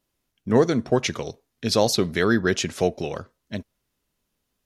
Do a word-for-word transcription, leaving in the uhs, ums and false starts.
Northern Portugal is also very rich in folklore.